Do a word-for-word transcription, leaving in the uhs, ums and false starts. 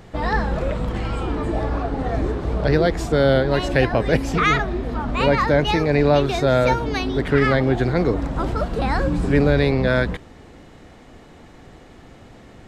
Oh, he likes the he likes K-pop. He likes dancing and he loves uh, the Korean language and Hangul. He's been learning. Uh,